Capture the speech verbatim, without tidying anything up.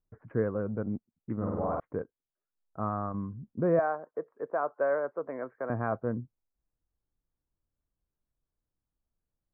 the trailer than even watched it. Um, but yeah, it's it's out there. That's something that's gonna happen.